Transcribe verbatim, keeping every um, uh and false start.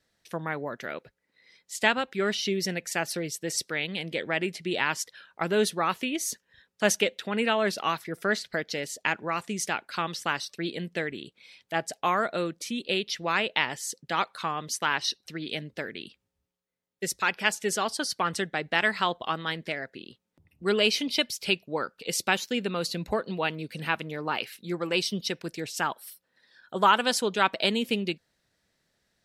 for my wardrobe. Step up your shoes and accessories this spring and get ready to be asked, are those Rothy's? Plus, get twenty dollars off your first purchase at rothys.com slash three in thirty. That's R-O-T-H-Y-S dot com slash three in thirty. This podcast is also sponsored by BetterHelp Online Therapy. Relationships take work, especially the most important one you can have in your life, your relationship with yourself. A lot of us will drop anything to